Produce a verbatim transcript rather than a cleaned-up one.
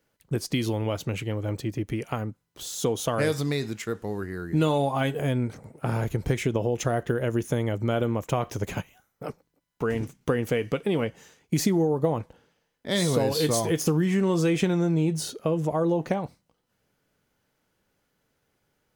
that's diesel in West Michigan with M T T P. I'm so sorry. He hasn't made the trip over here yet. No, I and uh, I can picture the whole tractor, everything. I've met him. I've talked to the guy. brain brain fade. But anyway, you see where we're going. Anyway, so it's so. it's the regionalization and the needs of our locale.